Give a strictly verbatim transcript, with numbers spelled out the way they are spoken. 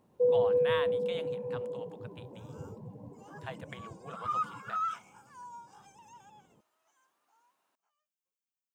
ก่อนหน้านี้ก็ยังเห็นทำตัวปกติดีใครจะไปรู้หรอว่าเขาคิดแบบ